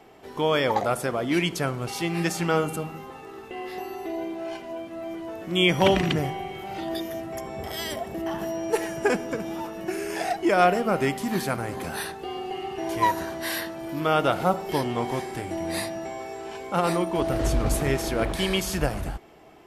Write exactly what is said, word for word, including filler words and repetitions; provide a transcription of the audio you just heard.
声を出せばゆりちゃんは死んでしまうぞ。にほんめやればできるじゃないか。けどまだはっぽん残っているよ。あの子たちの生死は君次第だ。